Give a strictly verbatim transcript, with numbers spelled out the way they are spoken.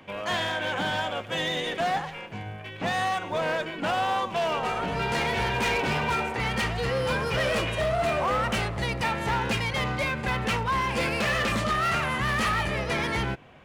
Anna, Anna, baby, can't work no more. Anything he wants me to do, oh, I can think of so many different ways.